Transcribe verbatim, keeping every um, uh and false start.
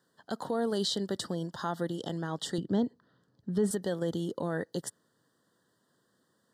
a correlation between poverty and maltreatment, visibility or ex-